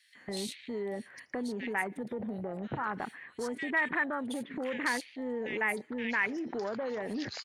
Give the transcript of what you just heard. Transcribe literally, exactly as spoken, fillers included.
是跟你是来自不同文化的，我实在判断不出他是来自哪一国的人。